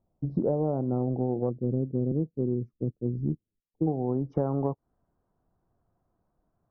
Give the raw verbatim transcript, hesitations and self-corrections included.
Kuki abana ngo bagaragara bakoreshwa akazi k'ububoyi cyangwa